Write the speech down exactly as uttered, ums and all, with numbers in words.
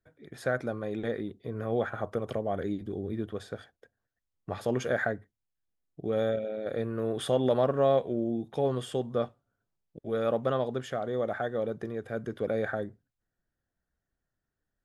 ساعة لما يلاقي ان هو احنا حطينا تراب على ايده وايده اتوسخت، ما حصلوش اي حاجة، وانه صلى مرة وقاوم الصوت ده، وربنا ما غضبش عليه ولا حاجة، ولا الدنيا اتهدت ولا اي حاجة.